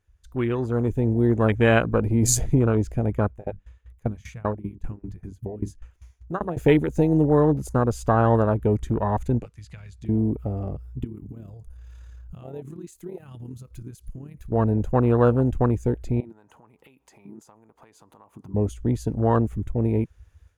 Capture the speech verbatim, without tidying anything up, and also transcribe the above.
squeals or anything weird like that, but he's, you know, he's kind of got that kind of shouty tone to his voice. Not my favorite thing in the world. It's not a style that I go to often, but these guys do uh, do it well. Uh, they've released three albums up to this point, one in twenty eleven, twenty thirteen, and then twenty eighteen, so I'm going to play something off of the most recent one from twenty eighteen.